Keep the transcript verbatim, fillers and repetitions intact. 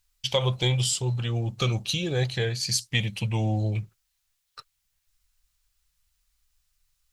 estava tendo sobre o Tanuki, né, que é esse espírito do